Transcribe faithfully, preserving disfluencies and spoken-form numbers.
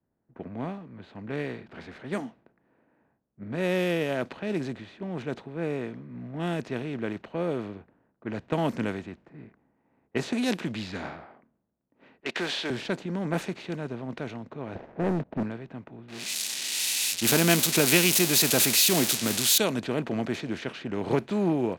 pour moi, me semblait très effrayante. Mais après l'exécution, je la trouvais moins terrible à l'épreuve que l'attente ne l'avait été. Et ce qu'il y a de plus bizarre, est que ce châtiment m'affectionna davantage encore à tel qu'on me l'avait imposé. Il fallait même toute la vérité de cette affection et toute ma douceur naturelle pour m'empêcher de chercher le retour